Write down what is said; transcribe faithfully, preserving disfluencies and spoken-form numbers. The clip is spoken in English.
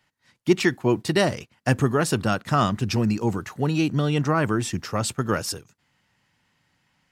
Get your quote today at Progressive dot com to join the over twenty-eight million drivers who trust Progressive.